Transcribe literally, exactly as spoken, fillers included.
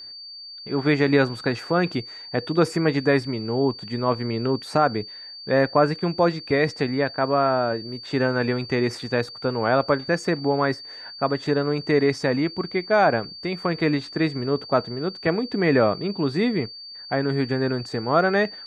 Eu vejo ali as músicas de funk, é tudo acima de dez minutos, de nove minutos, sabe? É quase que um podcast ali, acaba me tirando ali o interesse de estar escutando ela. Pode até ser boa, mas acaba tirando o interesse ali, porque, cara, tem funk ali de três minutos, quatro minutos, que é muito melhor. Inclusive, aí no Rio de Janeiro onde você mora, né?